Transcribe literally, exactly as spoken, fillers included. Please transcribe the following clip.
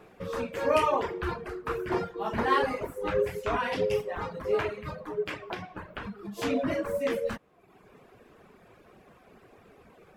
She crawled on mallets and stripes down the day. She minces